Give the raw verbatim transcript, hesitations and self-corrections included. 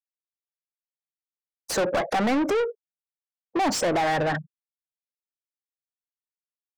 Supuestamente, no sé la verdad.